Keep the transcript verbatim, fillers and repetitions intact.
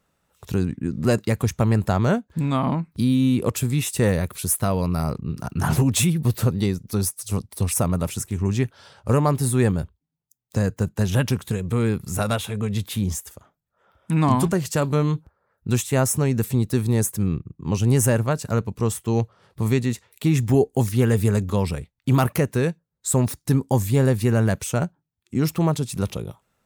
który jakoś pamiętamy. No. I oczywiście, jak przystało na, na, na ludzi, bo to nie jest, to jest tożsame dla wszystkich ludzi, romantyzujemy te, te, te rzeczy, które były za naszego dzieciństwa. No. I tutaj chciałbym dość jasno i definitywnie z tym może nie zerwać, ale po prostu powiedzieć, kiedyś było o wiele, wiele gorzej. I markety są w tym o wiele, wiele lepsze. I już tłumaczę ci dlaczego.